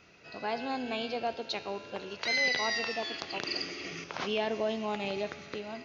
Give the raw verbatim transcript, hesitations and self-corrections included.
तो गाइस मैं नई जगह तो चेकआउट कर ली, चलो एक और जगह जाकर चेकआउट कर लेते हैं। We are going on area fifty one.